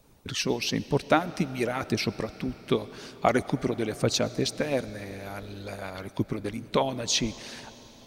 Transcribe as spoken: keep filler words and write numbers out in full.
risorse importanti, mirate soprattutto al recupero delle facciate esterne, al recupero degli intonaci,